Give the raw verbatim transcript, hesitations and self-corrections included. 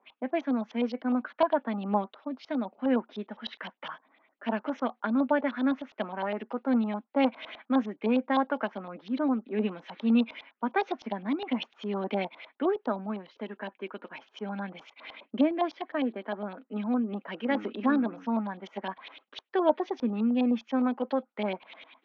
やっぱりその政治家の方々にも当事者の声を聞いて欲しかったからこそ、あの場で話させてもらえることによって、まずデータとかその議論よりも先に、私たちが何が必要で、どういった思いをしているかっていうことが必要なんです。現代社会で多分、日本に限らず、うん、イランでもうん。そうなんですが、きっと私たち人間に必要なことって、